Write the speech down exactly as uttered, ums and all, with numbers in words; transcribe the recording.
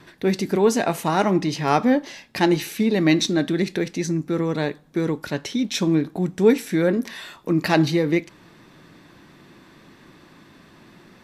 Durch die große Erfahrung, die ich habe, kann ich viele Menschen natürlich durch diesen Büro- Bürokratiedschungel gut durchführen und kann hier wirklich